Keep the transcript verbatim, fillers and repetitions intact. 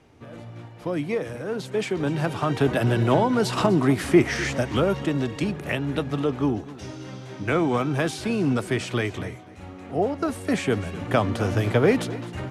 For years, fishermen have hunted an enormous hungry fish that lurked in the deep end of the lagoon. No one has seen the fish lately, or the fishermen, come to think of it.